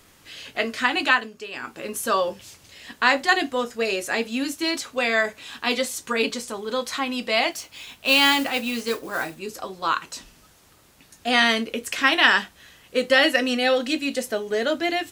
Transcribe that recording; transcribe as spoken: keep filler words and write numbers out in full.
and kind of got them damp. And so I've done it both ways. I've used it where I just sprayed just a little tiny bit, and I've used it where I've used a lot. And it's kind of, it does, I mean, it will give you just a little bit of